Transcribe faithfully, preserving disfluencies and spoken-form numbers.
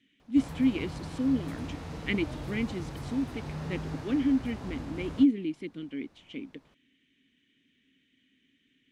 This tree is so large, and its branches so thick that one hundred men may easily sit under its shade.